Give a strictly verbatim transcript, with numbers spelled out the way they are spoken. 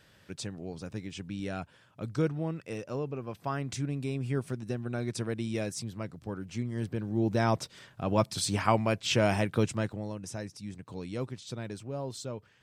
the Timberwolves. I think it should be uh, a good one, a, a little bit of a fine-tuning game here for the Denver Nuggets already. Uh, it seems Michael Porter Junior has been ruled out. Uh, we'll have to see how much uh, head coach Michael Malone decides to use Nikola Jokic tonight as well. So